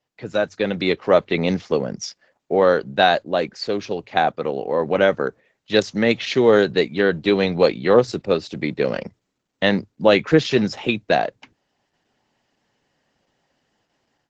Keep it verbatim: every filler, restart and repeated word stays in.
because that's going to be a corrupting influence, or that like social capital or whatever. Just make sure that you're doing what you're supposed to be doing. And like Christians hate that.